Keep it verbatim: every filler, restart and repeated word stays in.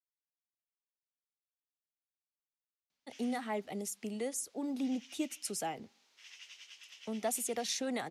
Innerhalb eines Bildes unlimitiert zu sein. Und das ist ja das Schöne an